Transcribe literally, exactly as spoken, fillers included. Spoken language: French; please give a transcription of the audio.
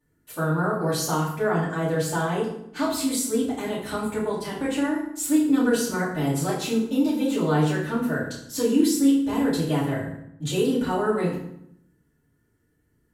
Firmer or softer on either side helps you sleep at a comfortable temperature. Sleep Number smart beds let you individualize your comfort so you sleep better together. J D Power Rank